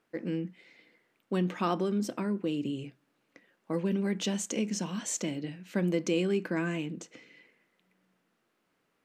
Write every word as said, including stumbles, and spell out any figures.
curtain when problems are weighty, or when we're just exhausted from the daily grind.